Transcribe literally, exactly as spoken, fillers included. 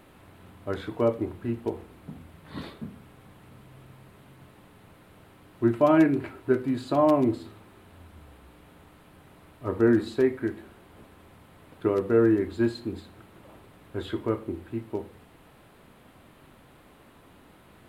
are Secwepemc people. We find that these songs are very sacred to our very existence as Secwepemc people.